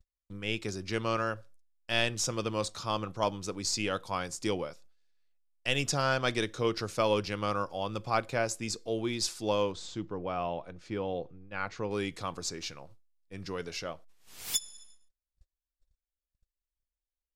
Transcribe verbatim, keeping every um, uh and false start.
make as a gym owner, and some of the most common problems that we see our clients deal with. Anytime I get a coach or fellow gym owner on the podcast, these always flow super well and feel naturally conversational. Enjoy the show.